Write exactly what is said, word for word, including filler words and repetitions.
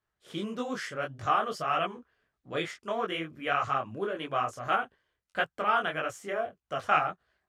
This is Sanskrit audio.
हिन्दूश्रद्धानुसारं वैष्णोदेव्याः मूलनिवासः कत्रानगरस्य तथा